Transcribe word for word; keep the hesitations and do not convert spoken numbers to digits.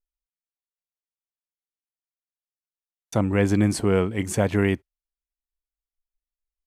Some resonance will exaggerate